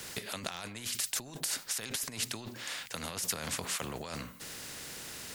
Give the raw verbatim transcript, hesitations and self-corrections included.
und auch nicht tut, selbst nicht tut, dann hast du einfach verloren.